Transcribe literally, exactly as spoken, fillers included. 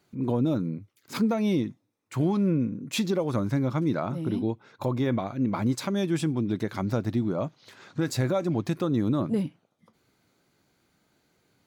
거는 상당히 좋은 취지라고 저는 생각합니다. 네. 그리고 거기에 많이, 많이 참여해 주신 분들께 감사드리고요. 근데 제가 아직 못했던 이유는 네.